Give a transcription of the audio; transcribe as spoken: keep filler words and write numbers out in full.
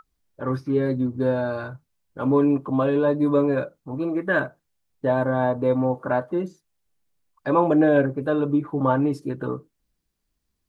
Rusia juga. Namun kembali lagi Bang ya, mungkin kita secara demokratis emang benar kita lebih humanis gitu.